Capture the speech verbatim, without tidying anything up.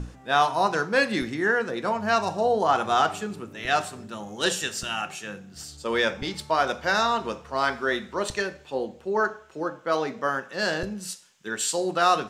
Now, on their menu here, they don't have a whole lot of options, but they have some delicious options. So we have meats by the pound with prime grade brisket, pulled pork, pork belly burnt ends. They're sold out of